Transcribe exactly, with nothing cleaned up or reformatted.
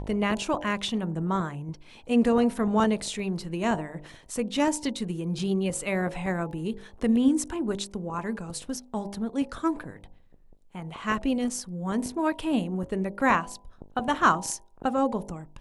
The natural action of the mind, in going from one extreme to the other, suggested to the ingenious heir of Harrowby the means by which the water ghost was ultimately conquered, and happiness once more came within the grasp of the house of Oglethorpe.